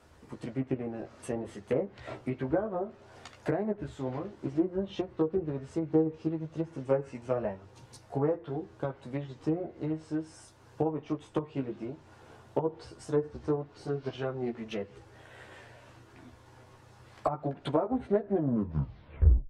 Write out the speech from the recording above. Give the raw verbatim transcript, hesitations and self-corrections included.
потребители на Ц Н С Т и тогава крайната сума излиза шестстотин деветдесет и девет хиляди триста двадесет и два лева, което, както виждате, е с повече от сто хиляди от средствата от държавния бюджет. Ако това го сметнем